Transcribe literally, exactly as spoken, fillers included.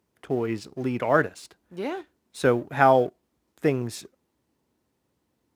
toy's lead artist. Yeah. So how things